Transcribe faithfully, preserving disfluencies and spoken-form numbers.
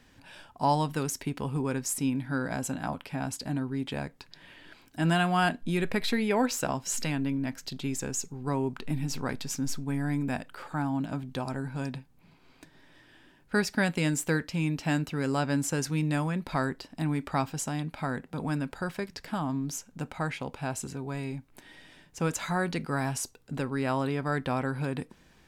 all of those people who would have seen her as an outcast and a reject. And then I want you to picture yourself standing next to Jesus, robed in his righteousness, wearing that crown of daughterhood. First Corinthians thirteen, ten through eleven says, "We know in part and we prophesy in part, but when the perfect comes, the partial passes away." So it's hard to grasp the reality of our daughterhood.